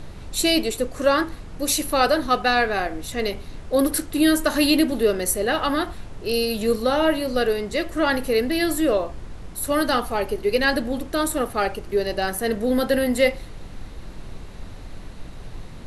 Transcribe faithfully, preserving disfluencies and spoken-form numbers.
Şey diyor işte, Kur'an bu şifadan haber vermiş. Hani onu tıp dünyası daha yeni buluyor mesela, ama e, yıllar yıllar önce Kur'an-ı Kerim'de yazıyor. Sonradan fark ediliyor. Genelde bulduktan sonra fark ediliyor nedense. Hani bulmadan önce